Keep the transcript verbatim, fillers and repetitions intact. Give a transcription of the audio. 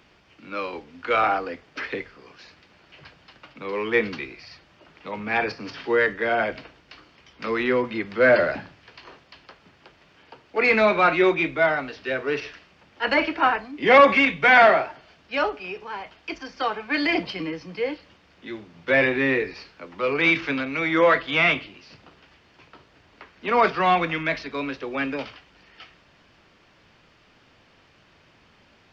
No garlic pickles. No Lindy's. No Madison Square Garden. No Yogi Berra. What do you know about Yogi Berra, Miss Deverish? I beg your pardon? Yogi Berra. Yogi? Why, it's a sort of religion, isn't it? You bet it is. A belief in the New York Yankees. You know what's wrong with New Mexico, Mister Wendell?